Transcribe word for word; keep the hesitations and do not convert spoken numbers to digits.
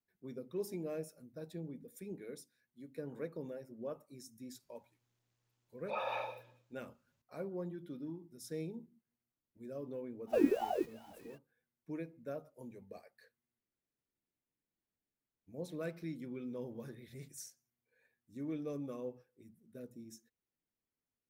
With the closing eyes and touching with the fingers, you can recognize what is this object, correct? Now, I want you to do the same without knowing what it is. Put it that on your back. Most likely you will know what it is. You will not know if that is